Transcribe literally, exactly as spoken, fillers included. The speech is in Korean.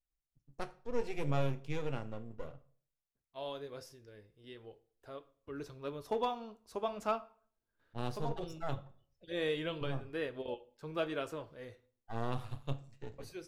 딱 부러지게 말 기억은 안 납니다. 어, 네, 맞습니다. 예. 이게 뭐, 다, 원래 정답은 소방, 소방사? 아, 소방공, 소방사. 네, 이런 아, 거였는데, 뭐, 정답이라서, 예. 아, 네. 맞추셨,